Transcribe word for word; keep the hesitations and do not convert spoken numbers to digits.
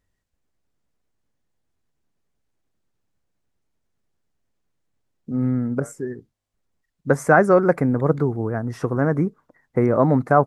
امم بس بس عايز اقول لك ان برضو يعني الشغلانه دي هي اه ممتعه